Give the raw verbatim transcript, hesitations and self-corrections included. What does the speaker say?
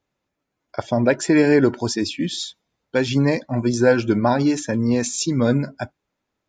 Afin d'accélérer le processus, Paginet envisage de marier sa nièce Simone à